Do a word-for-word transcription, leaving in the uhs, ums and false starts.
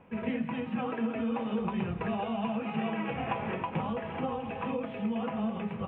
Bizi canını yakacağım.